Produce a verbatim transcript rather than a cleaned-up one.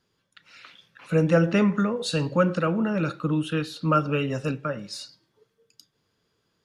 Frente al templo se encuentra una de las cruces más bellas del país.